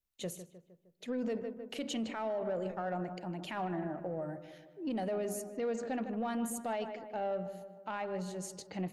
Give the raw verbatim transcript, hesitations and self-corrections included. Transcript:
just threw the kitchen towel really hard on the on the counter, or, you know, there was there was kind of one spike of I was just kind of